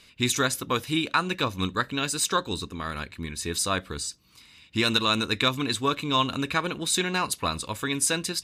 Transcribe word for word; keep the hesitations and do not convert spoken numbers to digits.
He stressed that both he and the government recognise the struggles of the Maronite community of Cyprus. He underlined that the government is working on and the cabinet will soon announce plans offering incentives